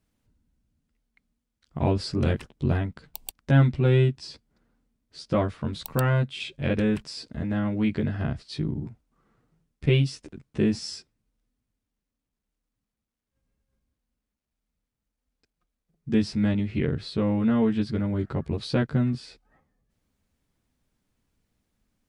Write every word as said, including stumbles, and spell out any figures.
I'll select blank template, start from scratch, edit, and now we're gonna have to paste this this menu here. So now we're just gonna wait a couple of seconds.